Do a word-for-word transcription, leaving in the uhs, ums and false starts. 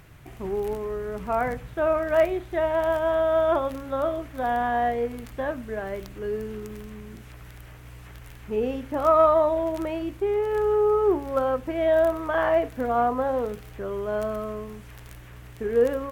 Poor heart so racing, those eyes so bright blue. He told me to love him, I promised to love through